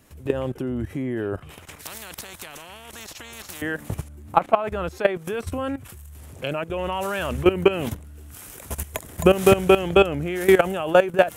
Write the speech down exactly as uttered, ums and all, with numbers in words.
down through here. I'm gonna take out all these trees here. I'm probably gonna save this one, and I'm going all around. Boom, boom. Boom, boom, boom, boom. Here, here. I'm gonna lay that